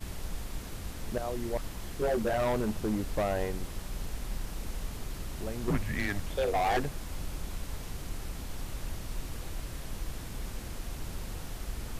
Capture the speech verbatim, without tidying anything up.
Now you want to scroll down until you find language and keyboard.